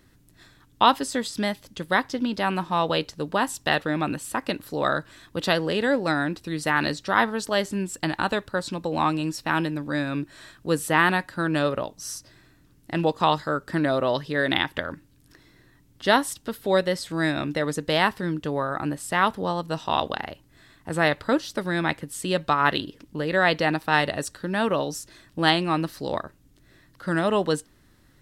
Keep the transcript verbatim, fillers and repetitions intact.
Officer Smith directed me down the hallway to the west bedroom on the second floor, which I later learned through Xana's driver's license and other personal belongings found in the room was Xana Kernodle's, and we'll call her Kernodle hereinafter. Just before this room, there was a bathroom door on the south wall of the hallway. As I approached the room, I could see a body, later identified as Kernodle's, laying on the floor. Kernodle was